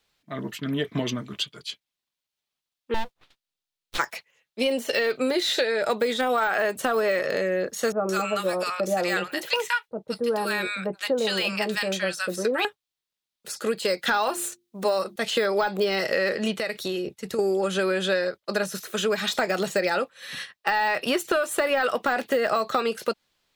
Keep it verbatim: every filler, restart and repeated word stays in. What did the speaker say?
Albo przynajmniej jak można go czytać. No, tak. Więc y, mysz y, obejrzała y, cały y, sezon nowego, nowego serialu, serialu Netflixa pod tytułem The Chilling Adventures of Sabrina. W skrócie Chaos, bo tak się ładnie y, literki tytułu ułożyły, że od razu stworzyły hashtaga dla serialu. E, jest to serial oparty o komiks pod